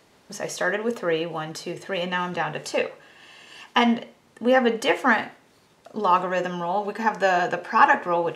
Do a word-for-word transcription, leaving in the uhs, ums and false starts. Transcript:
So I started with three, one, two, three, and now I'm down to two. And we have a different logarithm rule. We have the, the product rule, which